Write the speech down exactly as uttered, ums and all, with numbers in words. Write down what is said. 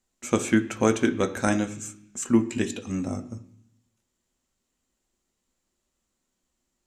verfügt heute über keine Flutlichtanlage.